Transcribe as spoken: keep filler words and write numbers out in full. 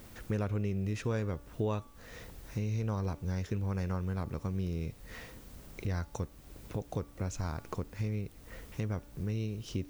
เมลาโทนินที่ช่วยแบบพวกให้ให้นอนหลับง่ายขึ้นเพราะไหนนอนไม่หลับแล้วก็มียากดพวกกดประสาทกดให้ให้แบบไม่คิด